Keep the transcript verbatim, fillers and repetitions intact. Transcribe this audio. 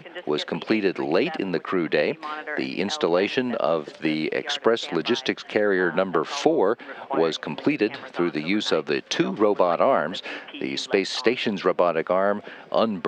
was completed late in the crew day. The installation of the Express Logistics Carrier number four was completed through the use of the two robot arms. The space station's robotic arm unburdened